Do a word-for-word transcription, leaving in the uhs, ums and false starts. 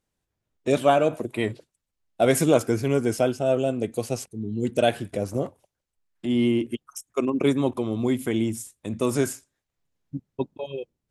Es raro porque a veces las canciones de salsa hablan de cosas como muy trágicas, ¿no? Y, y con un ritmo como muy feliz. Entonces, un poco.